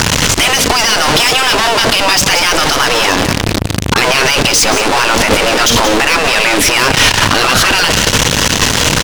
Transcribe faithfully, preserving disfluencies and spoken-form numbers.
Tened cuidado, que hay una bomba que no ha estallado todavía. Añade que se obligó a los detenidos con gran violencia al bajar a la...